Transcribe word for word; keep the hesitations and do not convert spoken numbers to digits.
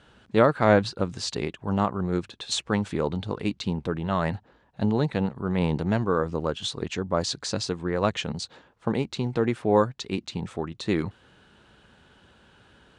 The archives of the state were not removed to Springfield until eighteen thirty-nine, and Lincoln remained a member of the legislature by successive re-elections from eighteen thirty-four to eighteen forty-two.